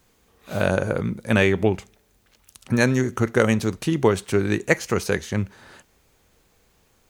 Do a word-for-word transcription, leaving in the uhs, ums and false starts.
um, enabled. And then you could go into the keyboards to the extra section